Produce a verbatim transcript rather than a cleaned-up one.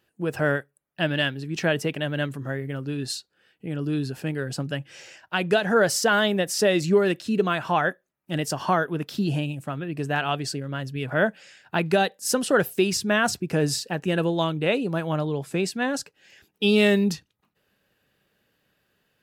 with her M and M's. If you try to take an M and M from her, you're going to lose, you're going to lose a finger or something. I got her a sign that says, "You're the key to my heart." And it's a heart with a key hanging from it because that obviously reminds me of her. I got some sort of face mask because at the end of a long day, you might want a little face mask. And